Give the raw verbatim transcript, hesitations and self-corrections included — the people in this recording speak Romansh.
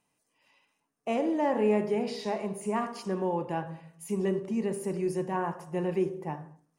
Ella reagescha en siatgna moda sin l'entira seriusadad dalla veta.